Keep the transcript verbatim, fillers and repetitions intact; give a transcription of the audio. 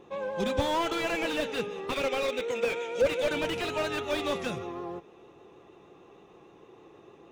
ഒരുപാട് ഉയരങ്ങളിലേക്ക് അവർ വളർന്നിട്ടുണ്ട്. കോഴിക്കോട് മെഡിക്കൽ കോളേജിൽ പോയി നോക്ക്.